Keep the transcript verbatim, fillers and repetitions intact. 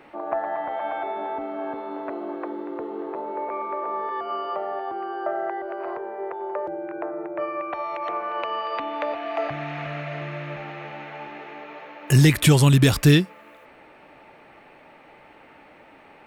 Lectures en liberté